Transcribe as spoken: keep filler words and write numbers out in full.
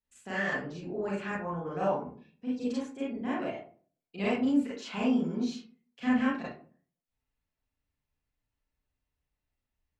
stand. You always had one all along, but you just didn't know it. You know, it means that change can happen.